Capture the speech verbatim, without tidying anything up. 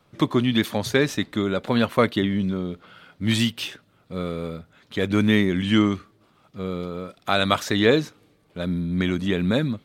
Peu connu des Français, c'est que la première fois qu'il y a eu une musique euh, qui a donné lieu euh, à la Marseillaise, la mélodie elle-même,